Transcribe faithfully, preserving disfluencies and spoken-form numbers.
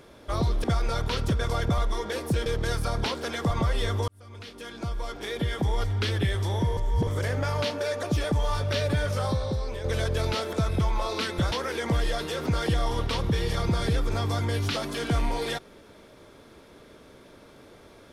У тебя ногу, тебе вайба губит, себе без забот, либо моего сомнительного перевод, перевод. Время убега, чего опережал, не глядя на вдох, думал и говор ли моя дивная утопия наивного мечтателя, мол, я